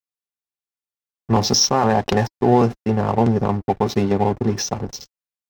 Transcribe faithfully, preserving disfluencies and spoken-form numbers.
No se sabe a quién estuvo destinado ni tampoco si llegó a utilizarse.